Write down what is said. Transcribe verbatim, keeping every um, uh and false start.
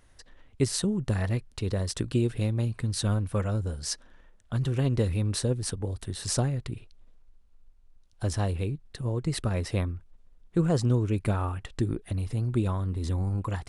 is so directed as to give him a concern for others and to render him serviceable to society. As I hate or despise him who has no regard to anything beyond his own gratification.